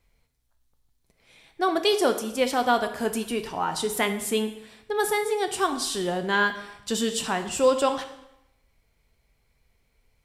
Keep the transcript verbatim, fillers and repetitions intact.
那我们第九集介绍到的科技巨头啊是三星。那么三星的创始人呢，就是传说中